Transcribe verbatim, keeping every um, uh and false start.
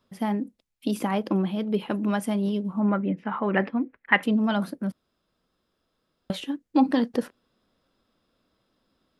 مثلا في ساعات امهات بيحبوا مثلا يجوا هما بينصحوا ولادهم، عارفين هما لو نصحوا عشرة ممكن الطفل